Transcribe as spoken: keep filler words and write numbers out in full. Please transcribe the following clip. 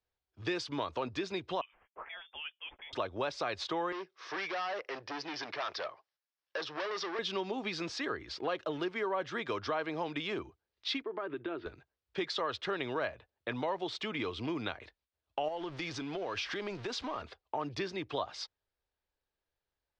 This month on Disney Plus, like West Side Story, Free Guy, and Disney's Encanto. As well as original movies and series like Olivia Rodrigo Driving Home to You, Cheaper by the Dozen, Pixar's Turning Red, and Marvel Studios' Moon Knight. All of these and more streaming this month on Disney Plus.